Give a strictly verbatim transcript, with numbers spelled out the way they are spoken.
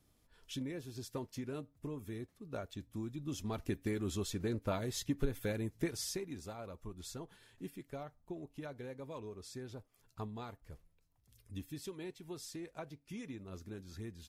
Os chineses estão tirando proveito da atitude dos marqueteiros ocidentais que preferem terceirizar a produção e ficar com o que agrega valor, ou seja, a marca. Dificilmente você adquire nas grandes redes